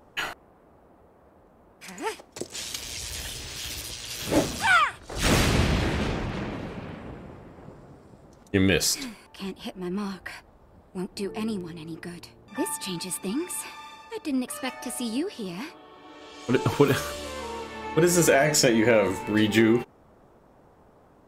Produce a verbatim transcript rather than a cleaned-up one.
You missed. Can't hit my mark. Won't do anyone any good. This changes things. I didn't expect to see you here. What, what, what is this accent you have, Riju?